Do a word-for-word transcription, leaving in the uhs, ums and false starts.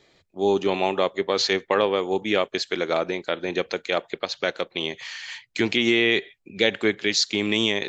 वो जो अमाउंट आपके पास सेव पड़ा हुआ है वो भी आप इस पे लगा दें, कर दें, जब तक कि आपके पास बैकअप नहीं है। क्योंकि ये गेट क्विक रिच स्कीम नहीं है,